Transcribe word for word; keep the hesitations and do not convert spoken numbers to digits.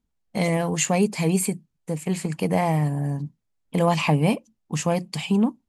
آه وشوية هريسة فلفل كده، اللي هو الحراق، وشوية طحينة